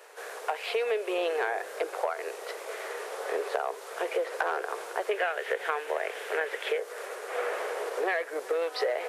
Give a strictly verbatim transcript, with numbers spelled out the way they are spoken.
a human being are important. And so, I guess, I don't know. I think I was a tomboy when I was a kid. And then I grew boobs, eh?